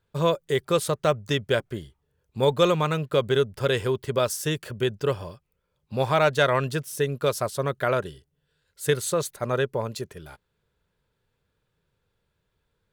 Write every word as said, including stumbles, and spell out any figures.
ପ୍ରାୟ ଏକ ଶତାବ୍ଦୀ ବ୍ୟାପୀ ମୋଗଲମାନଙ୍କ ବିରୁଦ୍ଧରେ ହେଉଥିବା ଶିଖ୍ ବିଦ୍ରୋହ ମହାରାଜା ରଣଜିତ୍ ସିଂଙ୍କ ଶାସନ କାଳରେ ଶୀର୍ଷ ସ୍ଥାନରେ ପହଞ୍ଚିଥିଲା ।